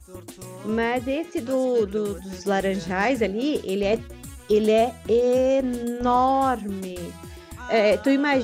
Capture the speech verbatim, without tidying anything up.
Mas esse do do dos laranjais ali, ele é ele é enorme. Eh, tu imagi